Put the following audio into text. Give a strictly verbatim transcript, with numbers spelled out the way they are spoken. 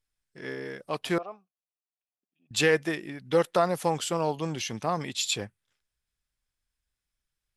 e, atıyorum C'de dört tane fonksiyon olduğunu düşün, tamam mı, iç içe.